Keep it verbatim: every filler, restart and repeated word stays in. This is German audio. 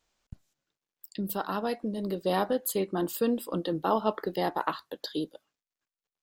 Im verarbeitenden Gewerbe zählt man fünf und im Bauhauptgewerbe acht Betriebe.